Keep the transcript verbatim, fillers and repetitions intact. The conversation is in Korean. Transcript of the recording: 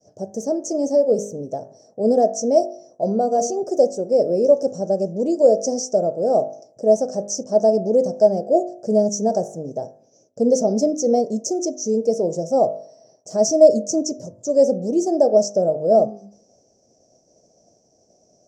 아파트 삼 층에 살고 있습니다. 오늘 아침에 엄마가 싱크대 쪽에 왜 이렇게 바닥에 물이 고였지 하시더라고요. 그래서 같이 바닥에 물을 닦아내고 그냥 지나갔습니다. 근데 점심쯤엔 이 층 집 주인께서 오셔서 자신의 이 층 집 벽 쪽에서 물이 샌다고 하시더라고요.